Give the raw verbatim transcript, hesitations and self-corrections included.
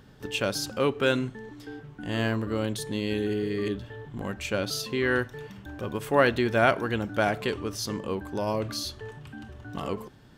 the chests open. And we're going to need more chests here. But before I do that, we're going to back it with some oak logs. Not oak